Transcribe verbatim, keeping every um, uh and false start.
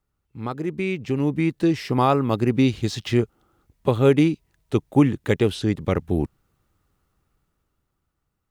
مغربی، جنوبی تہٕ شمال مغربی حصہٕ چھِ پہٲڑی تہٕ کُلۍ کٔٹو سۭتۍ بھرپور۔